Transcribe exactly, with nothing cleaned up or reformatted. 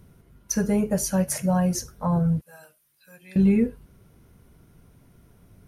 Today the site lies on the Purlieu.